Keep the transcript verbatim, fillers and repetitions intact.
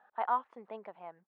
I often think of him,